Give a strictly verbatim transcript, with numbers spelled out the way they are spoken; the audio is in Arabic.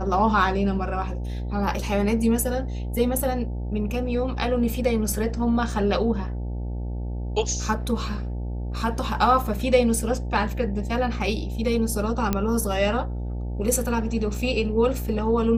طلعوها علينا مرة واحدة. على الحيوانات دي مثلا، زي مثلا من كام يوم قالوا ان في ديناصورات هم خلقوها، اوف. حطوا ح... حطوا ح... اه ففي ديناصورات على فكرة، ده فعلا حقيقي، في ديناصورات عملوها صغيرة ولسه طالعة جديدة. وفي الولف اللي هو لونه